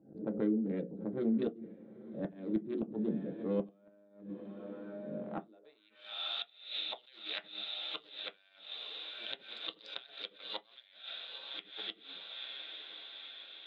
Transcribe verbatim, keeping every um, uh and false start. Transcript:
station, stationer, vi tillhör förbundet och alla vi